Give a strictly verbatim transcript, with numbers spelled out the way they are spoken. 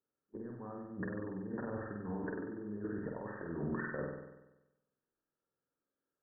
ehemaligen Gasometer finden heute regelmäßig Ausstellungen statt.